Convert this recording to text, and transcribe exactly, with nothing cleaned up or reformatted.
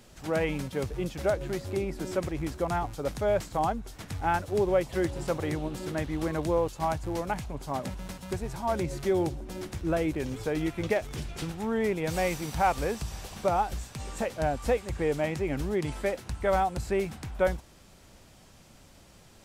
range of introductory skis for somebody who's gone out for the first time, and all the way through to somebody who wants to maybe win a world title or a national title, because it's highly skill laden. So you can get some really amazing paddlers, but te uh, technically amazing and really fit, go out on the sea, don't